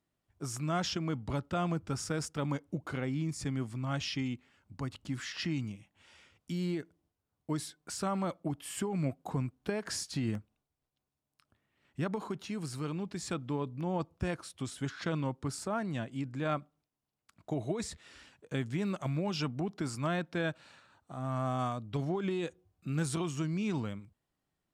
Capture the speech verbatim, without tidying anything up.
з нашими братами та сестрами-українцями в нашій батьківщині. І ось саме у цьому контексті я би хотів звернутися до одного тексту Священного Писання, і для когось він може бути, знаєте, доволі незрозумілим.